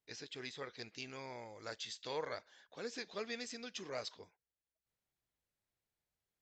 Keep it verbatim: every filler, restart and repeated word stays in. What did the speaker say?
Ese chorizo argentino, la chistorra. ¿Cuál es el- cuál viene siendo el churrasco?